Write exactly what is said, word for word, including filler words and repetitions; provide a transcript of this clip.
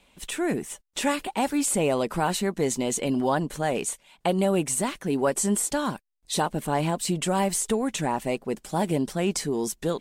Truth. Track every sale across your business in one place and know exactly what's in stock. Shopify helps you drive store traffic with plug-and-play tools built